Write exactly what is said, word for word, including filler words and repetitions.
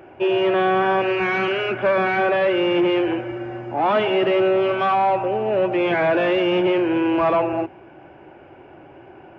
أنعمت عليهم غير المغضوب عليهم ولا